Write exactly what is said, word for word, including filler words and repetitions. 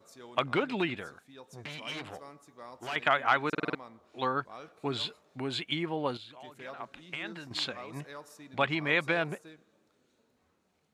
a good leader be evil. Like I, I would, Hitler was was evil as all get up and insane, but he may have been